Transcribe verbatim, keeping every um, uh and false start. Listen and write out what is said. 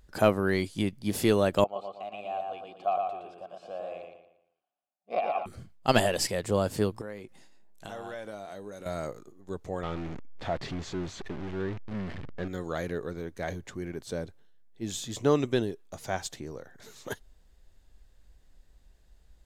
recovery, you you feel like almost any athlete you talk to is going to say, yeah, I'm ahead of schedule. I feel great. Uh, I read uh, I read a report on Tatis's injury, mm. and the writer or the guy who tweeted it said he's he's known to have been a, a fast healer.